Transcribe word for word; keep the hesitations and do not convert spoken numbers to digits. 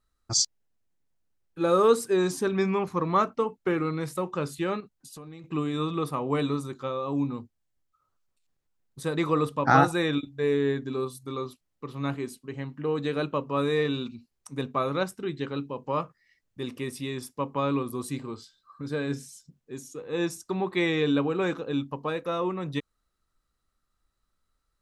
La dos es el mismo formato, pero en esta ocasión son incluidos los abuelos de cada uno. O sea, digo, los Ah, papás del- de, de los, de los personajes. Por ejemplo, llega el papá del, del padrastro y llega el papá del que sí es papá de los dos hijos. O sea, es, es, es como que el abuelo, de, ca- el papá de cada uno